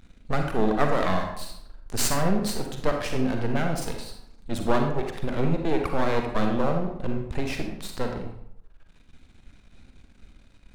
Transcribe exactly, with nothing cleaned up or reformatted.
Like all other arts, the science of deduction and analysis is one which can only be acquired by long and patient study.